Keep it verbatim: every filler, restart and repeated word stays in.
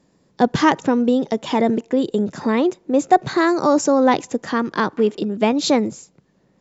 Apart from being academically inclined Mister Pang also likes to come up with inventions